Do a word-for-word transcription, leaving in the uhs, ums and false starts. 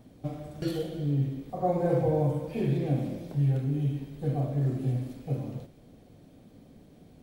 이 아까운데서 필승은 이력이 제가 배우게 됩니다.